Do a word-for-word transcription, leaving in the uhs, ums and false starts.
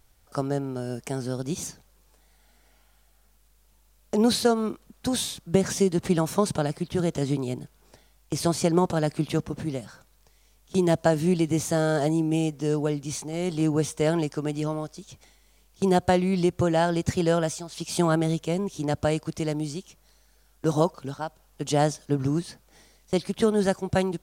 quand même quinze heures dix. Nous sommes tous bercés depuis l'enfance par la culture états-unienne, essentiellement par la culture populaire. Qui n'a pas vu les dessins animés de Walt Disney, les westerns, les comédies romantiques? Qui n'a pas lu les polars, les thrillers, la science-fiction américaine? Qui n'a pas écouté la musique, le rock, le rap, le jazz, le blues? Cette culture nous accompagne